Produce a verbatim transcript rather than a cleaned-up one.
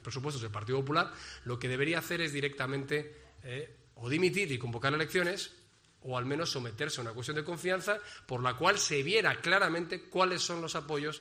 presupuestos del Partido Popular, lo que debería hacer es directamente eh, o dimitir y convocar elecciones, o al menos someterse a una cuestión de confianza por la cual se viera claramente cuáles son los apoyos